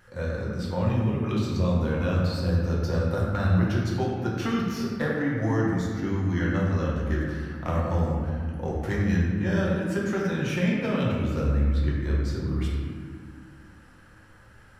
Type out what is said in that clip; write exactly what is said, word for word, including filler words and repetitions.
Uh, this morning, one of our listeners on there now to say that uh, that man Richard spoke the truth. Every word was true. We are not allowed to give our own opinion. Yeah, it's interesting. Shane Donald was that he was giving. Yeah, so we were